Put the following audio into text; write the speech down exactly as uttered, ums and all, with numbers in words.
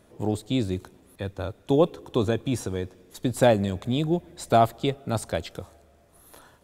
в русский язык. Это тот, кто записывает в специальную книгу ставки на скачках.